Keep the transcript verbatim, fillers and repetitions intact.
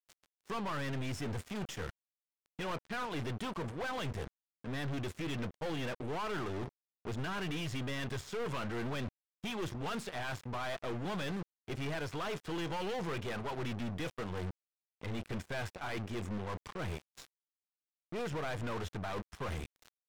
from our enemies in the future. You know, apparently the Duke of Wellington, the man who defeated Napoleon at Waterloo, was not an easy man to serve under, and when he was once asked by a woman if he had his life to live all over again, what would he do differently? And he confessed, "I'd give more praise." Here's what I've noticed about praise.